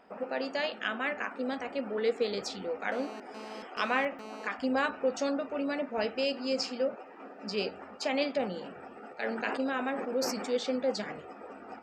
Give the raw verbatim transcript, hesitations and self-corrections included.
উপকারিতায় আমার কাকিমা তাকে বলে ফেলেছিল, কারণ আমার কাকিমা প্রচণ্ড পরিমাণে ভয় পেয়ে গিয়েছিল যে চ্যানেলটা নিয়ে, কারণ কাকিমা আমার পুরো সিচুয়েশনটা জানে।